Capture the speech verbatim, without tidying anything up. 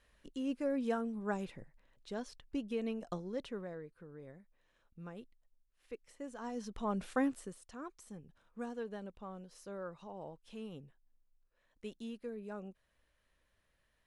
Eager young writer just beginning a literary career might fix his eyes upon Francis Thompson rather than upon Sir Hall Caine. The eager young